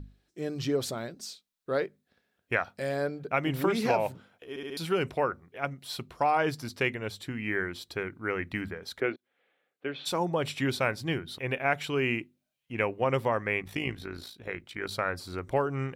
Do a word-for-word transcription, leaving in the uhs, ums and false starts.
in geoscience, right? Yeah. And I mean, first of have, all, it's really important. I'm surprised it's taken us two years to really do this because there's so much geoscience news. And actually, you know, one of our main themes is, hey, geoscience is important